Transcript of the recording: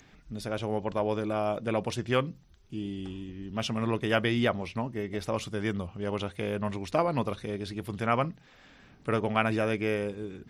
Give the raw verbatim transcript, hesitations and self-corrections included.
en este caso como portavoz de la, de la oposición, y más o menos lo que ya veíamos, ¿no? que, que estaba sucediendo. Había cosas que no nos gustaban, otras que, que sí que funcionaban, pero con ganas ya de que